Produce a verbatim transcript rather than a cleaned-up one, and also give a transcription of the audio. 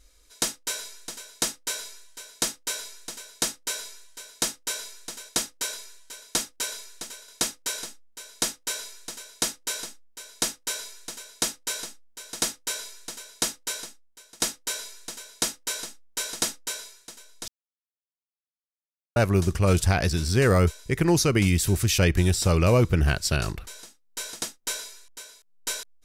Level of the closed hat is at zero, it can also be useful for shaping a solo open hat sound.